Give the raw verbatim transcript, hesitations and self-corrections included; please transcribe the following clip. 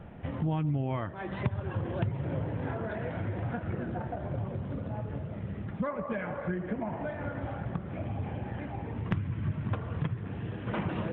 One more. Throw it down, see? Come on.